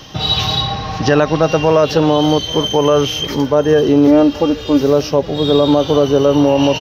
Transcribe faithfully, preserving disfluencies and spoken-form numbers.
জেলা কোটাতে বলা আছে মোহাম্মদপুর পলাশবাড়িয়া ইউনিয়ন ফরিদপুর জেলার সব উপজেলা মাগুরা জেলার মোহাম্মদ